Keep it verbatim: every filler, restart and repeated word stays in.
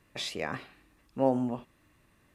ja mummo.